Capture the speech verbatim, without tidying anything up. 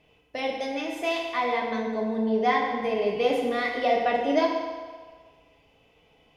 Pertenece a la Mancomunidad de Ledesma y al partido